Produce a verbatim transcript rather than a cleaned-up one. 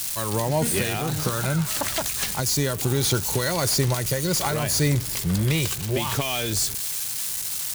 Our Romo, yeah. Faber, Kernan. I see our producer Quayle. I see Mike Higgins. I right. don't see me. Wow. Because